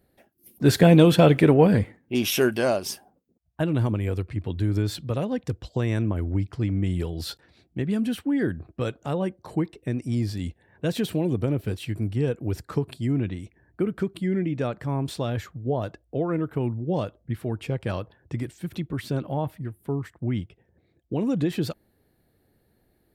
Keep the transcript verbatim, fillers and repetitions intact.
This guy knows how to get away. He sure does. I don't know how many other people do this, but I like to plan my weekly meals. Maybe I'm just weird, but I like quick and easy. That's just one of the benefits you can get with CookUnity. Go to cookunity.com slash what or enter code what before checkout to get fifty percent off your first week. One of the dishes